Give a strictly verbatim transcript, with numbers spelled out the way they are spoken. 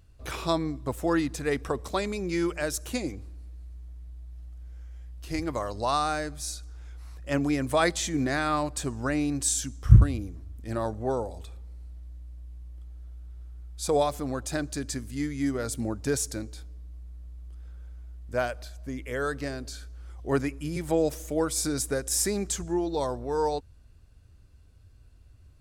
come before you today proclaiming you as King, King of our lives, and we invite you now to reign supreme in our world. So often we're tempted to view you as more distant, that the arrogant or the evil forces that seem to rule our world